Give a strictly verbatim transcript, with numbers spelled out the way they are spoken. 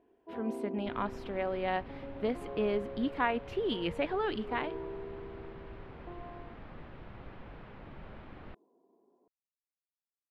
From Sydney, Australia, this is Ikai T. Say hello, Ikai.